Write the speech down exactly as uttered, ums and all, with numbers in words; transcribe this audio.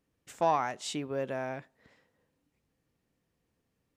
fought, she would uh,